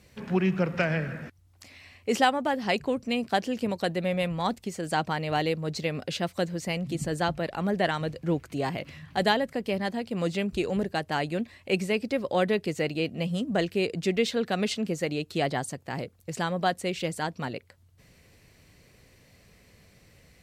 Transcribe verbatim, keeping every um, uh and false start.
पूरी करता है। इस्लामाबाद हाई कोर्ट ने कत्ल के मुकदमे में मौत की सजा पाने वाले मुजरिम शफकत हुसैन की सजा पर अमल दरामद रोक दिया है। अदालत का कहना था कि मुजरिम की उम्र का तयन एग्जीक्यूटिव ऑर्डर के जरिए नहीं बल्कि जुडिशल कमीशन के जरिए किया जा सकता है। इस्लामाबाद से शहजाद मालिक।